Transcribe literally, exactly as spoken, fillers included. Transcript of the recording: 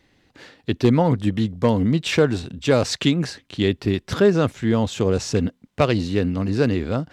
était membre du big band Mitchell's Jazz Kings, qui a été très influent sur la scène parisienne dans les années vingt